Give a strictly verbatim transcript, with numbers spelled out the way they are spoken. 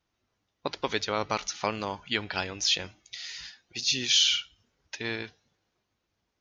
Odpowiedziała bardzo wolno, jąkając się. — Widzisz, ty…